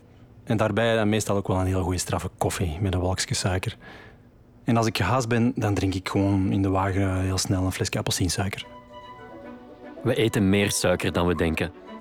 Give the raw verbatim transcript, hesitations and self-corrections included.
En daarbij dan meestal ook wel een heel goede straffe koffie met een wolkje suiker. En als ik gehaast ben, dan drink ik gewoon in de wagen heel snel een flesje appelsiensuiker. We eten meer suiker dan we denken.